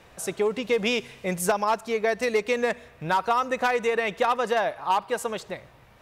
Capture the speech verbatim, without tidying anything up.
Security के भी इंतजामात किए गए थे लेकिन नाकाम दिखाई दे रहे हैं, क्या वजह है, आप क्या समझते हैं?